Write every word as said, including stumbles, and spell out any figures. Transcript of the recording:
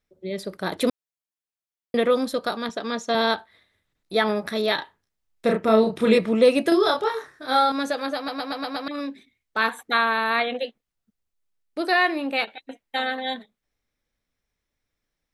Dia suka, cuma cenderung suka masak-masak yang kayak berbau bule-bule gitu, apa? Eh, masak-masak mak- mak- mak- mak- mak- mak- pasta yang kayak bukan yang kayak pasta.